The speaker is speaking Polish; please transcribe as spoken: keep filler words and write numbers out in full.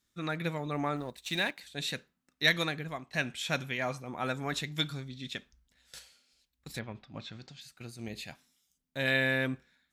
nagrywał normalny odcinek, w sensie ja go nagrywam ten przed wyjazdem, ale w momencie jak wy go widzicie, po co ja wam tłumaczę, wy to wszystko rozumiecie. Ym,